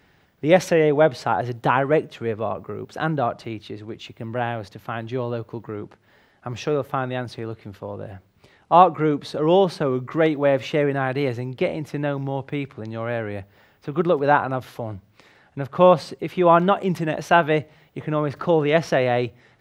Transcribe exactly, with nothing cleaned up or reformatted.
The S A A website has a directory of art groups and art teachers which you can browse to find your local group. I'm sure you'll find the answer you're looking for there. Art groups are also a great way of sharing ideas and getting to know more people in your area. So good luck with that and have fun. And of course, if you are not internet savvy, you can always call the S A A